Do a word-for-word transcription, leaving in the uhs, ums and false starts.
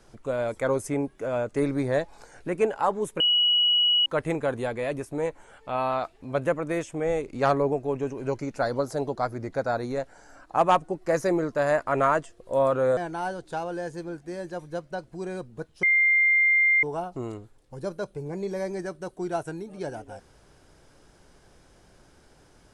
Kerosene तेल भी है, लेकिन अब उस कठिन कर दिया गया है, जिसमें मध्य प्रदेश में यहाँ लोगों को जो जो कि ट्राइबल्स हैं, इनको काफ़ी दिक्कत आ रही है। अब आपको कैसे मिलता है अनाज और अनाज और चावल ऐसे मिलते हैं जब जब तक पूरे बच्चों होगा और जब तक फिंगर नहीं लगेंगे, जब तक कोई राशन नहीं दिया जाता है।